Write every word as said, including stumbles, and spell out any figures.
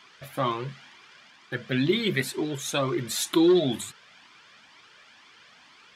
phone. I believe it's also installed